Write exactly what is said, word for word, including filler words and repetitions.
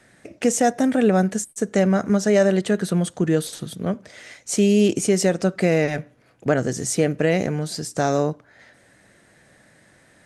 Que sea tan relevante este tema, más allá del hecho de que somos curiosos, ¿no? Sí, sí es cierto que, bueno, desde siempre hemos estado